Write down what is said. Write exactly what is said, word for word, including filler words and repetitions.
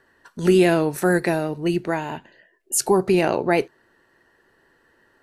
Leo, Virgo, Libra, Scorpio, right?